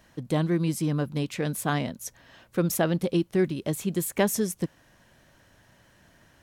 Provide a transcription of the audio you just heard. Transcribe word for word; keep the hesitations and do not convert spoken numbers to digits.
the Denver Museum of Nature and Science, from seven to eight thirty as he discusses the